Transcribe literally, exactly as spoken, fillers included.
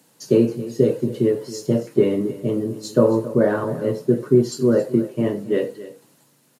State executives stepped in and installed Rao as the pre-selected candidate.